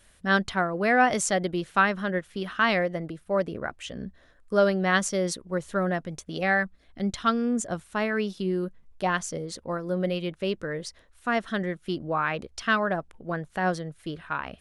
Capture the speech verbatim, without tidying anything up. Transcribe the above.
Mount Tarawera is said to be five hundred feet higher than before the eruption. Glowing masses were thrown up into the air, and tongues of fiery hue gases or illuminated vapors five hundred feet wide towered up one thousand feet high.